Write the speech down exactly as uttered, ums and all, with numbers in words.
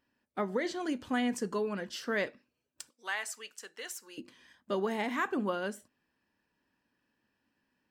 originally planned to go on a trip last week to this week, but what had happened was